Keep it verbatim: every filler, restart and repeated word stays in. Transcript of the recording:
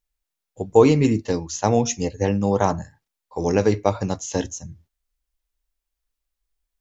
"Oboje mieli tę samą śmiertelną ranę, koło lewej pachy nad sercem."